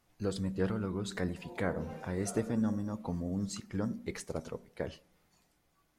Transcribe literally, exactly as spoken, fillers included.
Los meteorólogos calificaron a este fenómeno como un ciclón extratropical.